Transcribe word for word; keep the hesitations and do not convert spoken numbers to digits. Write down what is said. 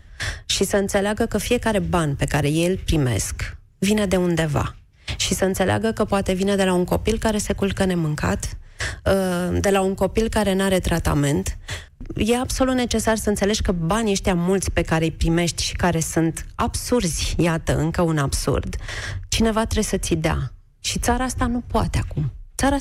și să înțeleagă că fiecare ban pe care ei îl primesc vine de undeva și să înțeleagă că poate vine de la un copil care se culcă nemâncat, de la un copil care n-are tratament. E absolut necesar să înțelegi că banii ăștia mulți pe care îi primești și care sunt absurzi, iată, încă un absurd, cineva trebuie să ți dea. Și țara asta nu poate acum. Țara